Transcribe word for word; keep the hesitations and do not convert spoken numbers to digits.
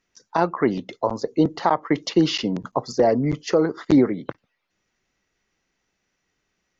agreed on the interpretation of their mutual theory.